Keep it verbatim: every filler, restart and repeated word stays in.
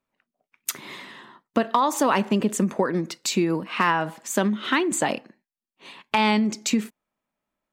But also, I think it's important to have some hindsight and to